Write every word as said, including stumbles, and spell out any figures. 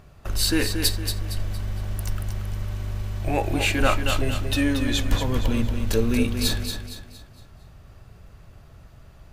That's it. What we should actually do is probably delete